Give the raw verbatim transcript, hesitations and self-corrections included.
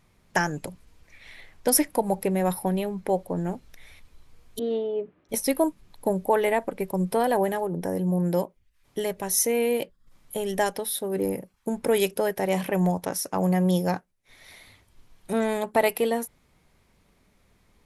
tanto. Entonces como que me bajoneé un poco, ¿no? Y estoy con, con cólera porque con toda la buena voluntad del mundo le pasé el dato sobre un proyecto de tareas remotas a una amiga, mm, para que las